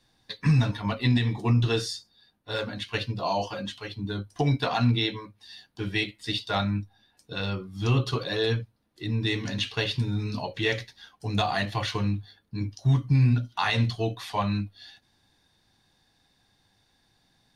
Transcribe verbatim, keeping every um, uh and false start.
Dann kann man in dem Grundriss äh, entsprechend auch entsprechende Punkte angeben, bewegt sich dann äh, virtuell in dem entsprechenden Objekt, um da einfach schon einen guten Eindruck von